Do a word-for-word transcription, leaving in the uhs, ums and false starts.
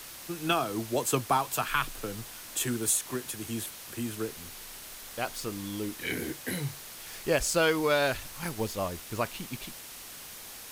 know what's about to happen to the script that he's he's written. Absolutely. Yeah. So uh, where was I? Because I keep you keep